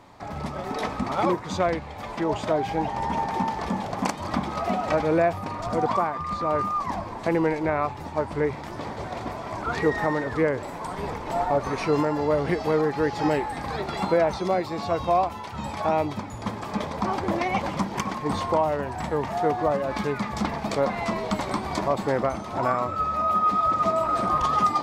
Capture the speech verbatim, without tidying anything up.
Lucozade fuel station at the left or the back, so any minute now, hopefully, she'll come into view. Hopefully she'll remember where we, where we agreed to meet. But yeah, it's amazing so far. Um, inspiring, feel, feel great actually, but lasts me about an hour.